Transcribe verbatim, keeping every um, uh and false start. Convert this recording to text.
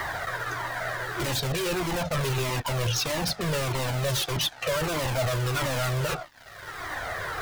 Procedien d'una família de comerciants neerlandesos que van haver d'abandonar Holanda